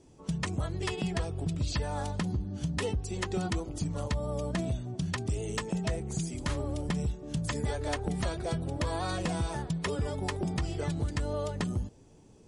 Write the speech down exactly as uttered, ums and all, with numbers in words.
Mwambiri bakupisha Beti ndogo mtima wobe Deine lexi wobe Sinzaka kufaka kuwaya Golo kukumwila monono